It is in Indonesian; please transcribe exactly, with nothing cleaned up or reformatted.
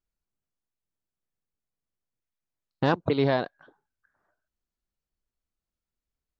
Nah, pilihan